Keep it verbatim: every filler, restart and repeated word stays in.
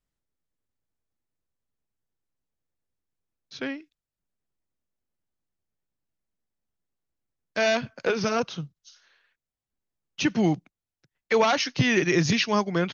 Sim, é, exato. Tipo, eu acho que existe um argumento